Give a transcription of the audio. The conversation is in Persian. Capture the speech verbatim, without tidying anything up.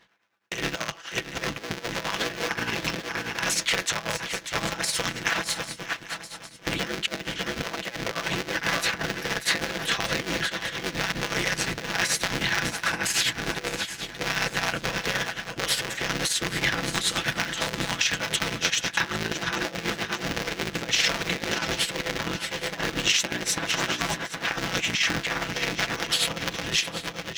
از کتاب از سنت میگن که تاریخ در بایزید بستانی هم عصر و در واقع با سفیان ثوری هم مصاحبت ها و معاشرت ها داشته و شاگرد ارسطو بیشتر سفرها همراهیشون کرده و استاد خودش